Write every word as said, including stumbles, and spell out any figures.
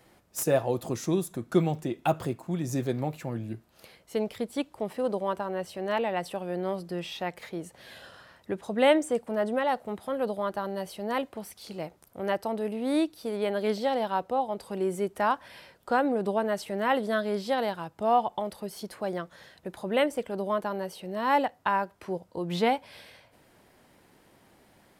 sert à autre chose que commenter après coup les événements qui ont eu lieu. C'est une critique qu'on fait au droit international à la survenance de chaque crise. Le problème, c'est qu'on a du mal à comprendre le droit international pour ce qu'il est. On attend de lui qu'il vienne régir les rapports entre les États, comme le droit national vient régir les rapports entre citoyens. Le problème, c'est que le droit international a pour objet